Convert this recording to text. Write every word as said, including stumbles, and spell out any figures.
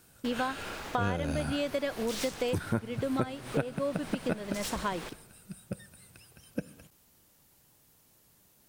ഇവ പാരമ്പര്യേതര ഊർജത്തെ ഗ്രിഡുമായി ഏകോപിപ്പിക്കുന്നതിന് സഹായിക്കും.